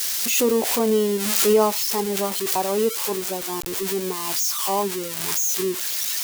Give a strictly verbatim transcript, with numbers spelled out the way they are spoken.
شروع کنیم به یافتن راهی برای پل زدن روی مرزهای نسلی.